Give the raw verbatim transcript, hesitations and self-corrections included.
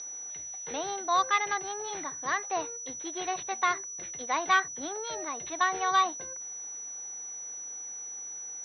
メインボーカルのニンニンが不安定、息切れしてた。意外だ、ニンニンが一番弱い。